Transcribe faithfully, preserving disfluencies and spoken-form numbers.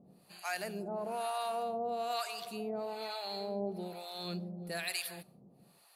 على الأرائك ينظرون تعرف